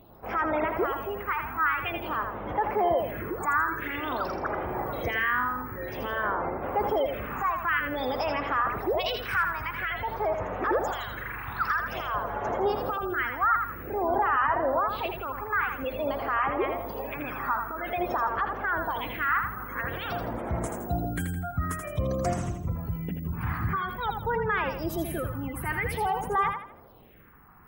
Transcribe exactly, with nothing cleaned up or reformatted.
คำเลยนะคะที่คล้ายๆกันค่ะก็คือเจ้าเช่าเจ้าเช่าก็คือใจกลางเมืองนั่นเองนะคะและอีกคำเลยนะคะก็คือ uptown uptown จะมีความหมายว่าหรูหราหรือว่าไฮโซขึ้นมาอีกนิดนึงนะคะงั้นอันเน็ตขอตัวไปเป็นสาว uptown ก่อนนะคะขอขอบคุณใหม่ Isuzu New เซเว่น Choice และ